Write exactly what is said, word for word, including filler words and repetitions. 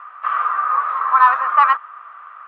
when I was in seventh